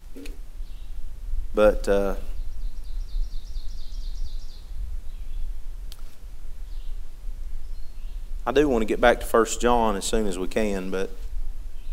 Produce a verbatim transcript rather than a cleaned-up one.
But uh, I do want to get back to First John as soon as we can, but